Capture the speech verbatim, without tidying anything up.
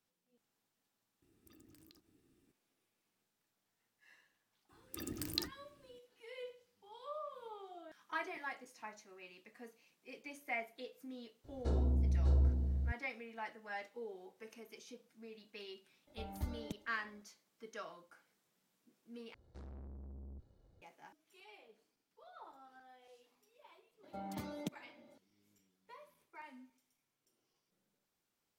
I don't like this title really because it, this says it's me or the dog, and I don't really like the word or because it should really be it's me and the dog, me together. Good boy. Yeah, he's my best friend. Best friend.